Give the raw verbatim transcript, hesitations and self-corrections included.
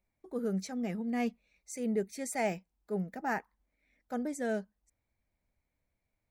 của Hường trong ngày hôm nay xin được chia sẻ cùng các bạn. Còn bây giờ,